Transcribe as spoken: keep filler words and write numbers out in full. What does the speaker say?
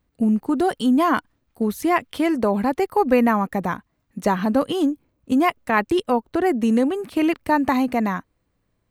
ᱩᱱᱠᱩ ᱫᱚ ᱤᱧᱟᱹᱜ ᱠᱩᱥᱤᱭᱟᱜ ᱠᱷᱮᱞ ᱫᱚᱲᱦᱟ ᱛᱮᱠᱚ ᱵᱮᱱᱟᱣ ᱟᱠᱟᱫᱟ ᱡᱟᱦᱟᱸ ᱫᱚ ᱤᱧ ᱤᱧᱟᱹᱜ ᱠᱟᱹᱴᱤᱡ ᱚᱠᱛᱚ ᱨᱮ ᱫᱤᱱᱟᱹᱢᱤᱧ ᱠᱷᱮᱞᱮᱫ ᱠᱟᱱ ᱛᱟᱦᱮᱸ ᱠᱟᱱᱟ !